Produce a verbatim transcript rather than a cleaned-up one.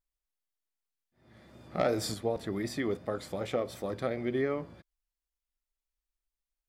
Hi, this is Walter Weesey with Parks Fly Shop's Fly Tying video.